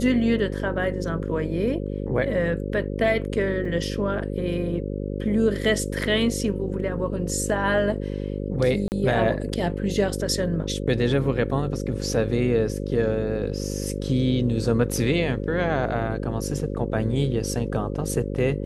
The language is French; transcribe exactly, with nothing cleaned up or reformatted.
du lieu de travail des employés. Ouais. Euh, peut-être que le choix est plus restreint si vous voulez avoir une salle oui, qui, ben, a, qui a plusieurs stationnements. Je peux déjà vous répondre parce que vous savez euh, ce, qui a, ce qui nous a motivés un peu à, à commencer cette compagnie il y a cinquante ans, c'était